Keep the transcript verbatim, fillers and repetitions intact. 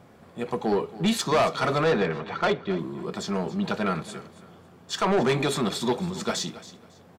やっぱこうリスクは体のエラーよりも高いっていう私の見立てなんですよ。しかも勉強するのはすごく難しい。